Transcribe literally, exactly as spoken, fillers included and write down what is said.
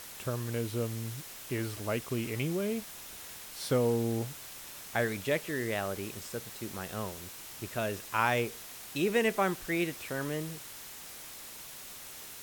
determinism is likely anyway. So I reject your reality and substitute my own, because I, even if I'm predetermined,